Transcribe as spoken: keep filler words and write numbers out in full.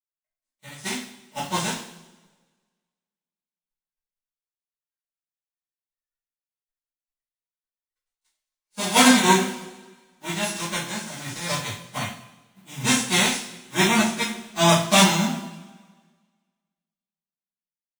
can you see opposite? So what do we do? We just look at this and we say, okay, fine. In this case, we're going to stick our thumb